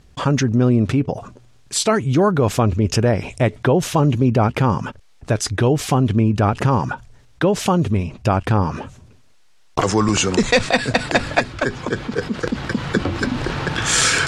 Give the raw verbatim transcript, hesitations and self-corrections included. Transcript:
one hundred million people. Start your GoFundMe today at go fund me dot com. That's go fund me dot com. go fund me dot com. Evolution.